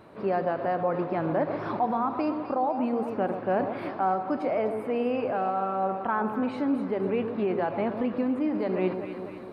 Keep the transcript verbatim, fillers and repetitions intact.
किया जाता है बॉडी के अंदर, और वहाँ पे एक प्रॉब यूज़ कर कर आ, कुछ ऐसे ट्रांसमिशंस जनरेट किए जाते हैं, फ्रीक्वेंसीज जनरेट